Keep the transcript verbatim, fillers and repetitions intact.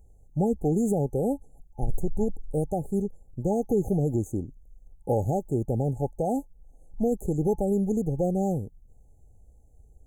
মই পৰি যাওঁতে আঁঠুটোত এটা শিল দকৈ সোমাই গৈছিল। অহা কেইটামান সপ্তাহ মই খেলিব পাৰিম বুলি ভবা নাই।